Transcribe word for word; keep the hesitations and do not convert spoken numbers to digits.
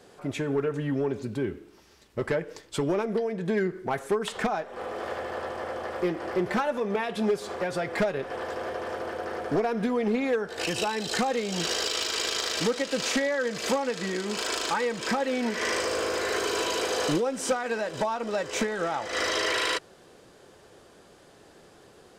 rocking chair, whatever you want it to do. Okay, so what I'm going to do, my first cut, and, and kind of imagine this as I cut it. What I'm doing here is I'm cutting, look at the chair in front of you, I am cutting one side of that bottom of that chair out.